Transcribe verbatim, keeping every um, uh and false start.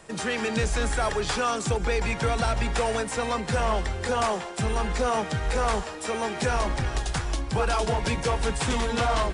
Dreaming this since I was young, so baby girl, I'll be going till I'm gone, gone, till I'm gone, gone, till I'm gone. But I won't be gone for too long.